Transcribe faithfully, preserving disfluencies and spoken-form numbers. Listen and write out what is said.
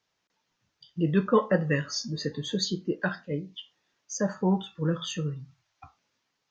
Les deux camps adverses de cette société archaïque s'affrontent pour leur survie.